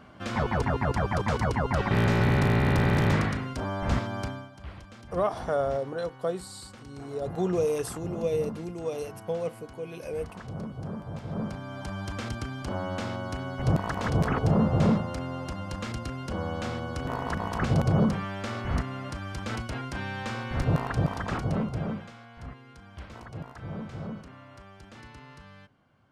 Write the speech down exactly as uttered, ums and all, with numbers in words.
راح امرئ القيس يجول ويسول ويدول ويتمور في كل الأماكن.